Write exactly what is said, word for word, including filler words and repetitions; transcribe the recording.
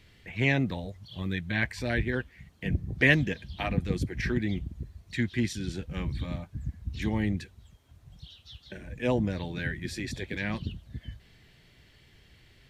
handle on the back side here and bend it out of those protruding two pieces of uh, joined uh, L metal there you see sticking out.